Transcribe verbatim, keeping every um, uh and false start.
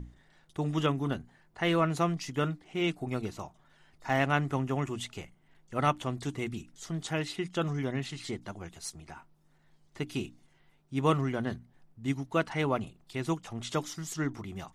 동부전구는 타이완섬 주변 해외 공역에서 다양한 병종을 조직해 연합전투 대비 순찰 실전 훈련을 실시했다고 밝혔습니다. 특히 이번 훈련은 미국과 타이완이 계속 정치적 술수를 부리며